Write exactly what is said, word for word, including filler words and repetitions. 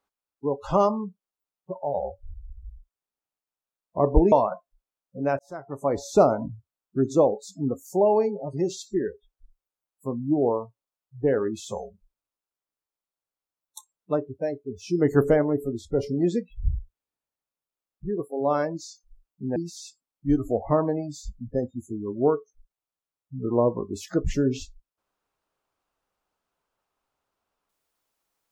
will come to all. Our belief in God and that sacrificed Son results in the flowing of His Spirit from your very soul. I'd like to thank the Shoemaker family for the special music. Beautiful lines, peace, beautiful harmonies, and thank you for your work, your love of the Scriptures.